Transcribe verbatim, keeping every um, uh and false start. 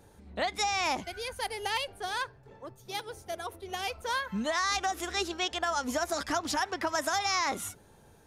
Bitte! Denn hier ist eine Leiter. Und hier muss ich dann auf die Leiter? Nein, du hast den richtigen Weg genommen. Aber wieso hast du auch kaum Schaden bekommen? Was soll das?